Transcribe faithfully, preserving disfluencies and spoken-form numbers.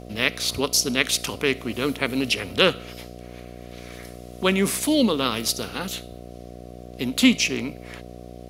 Next, what's the next topic? We don't have an agenda. When you formalize that in teaching,